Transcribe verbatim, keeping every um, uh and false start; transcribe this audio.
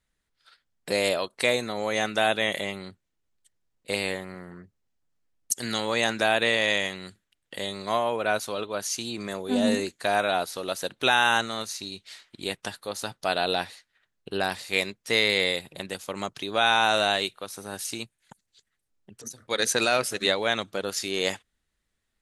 Que, ok, no voy a andar en, en, no voy a andar en, en obras o algo así, me voy a Ujú. dedicar a solo hacer planos y, y estas cosas para la, la gente en, de forma privada y cosas así. Entonces, por ese lado sería bueno, pero si es